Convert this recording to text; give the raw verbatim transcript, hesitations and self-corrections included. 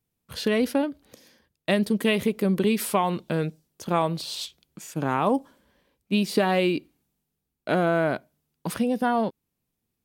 geschreven. En toen kreeg ik een brief van een trans vrouw. Die zei... Uh, of ging het nou...